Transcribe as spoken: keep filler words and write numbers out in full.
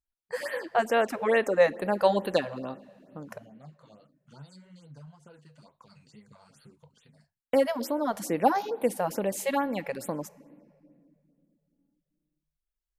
あ、じゃあチョコレートでってなんか思ってたんやろな。なんか。もうなんか ライン に騙されてた感じがするかもしれない。え、でもその私、ライン ってさ、それ知らんやけど、その